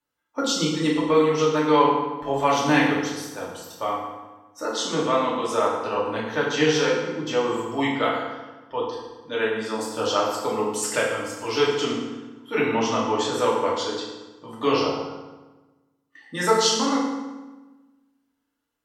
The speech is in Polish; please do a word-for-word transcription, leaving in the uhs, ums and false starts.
Choć nigdy nie popełnił żadnego poważnego przestępstwa, zatrzymywano go za drobne kradzieże i udziały w bójkach pod remizą strażacką lub sklepem spożywczym, którym można było się zaopatrzyć w gorzałe. Nie zatrzymano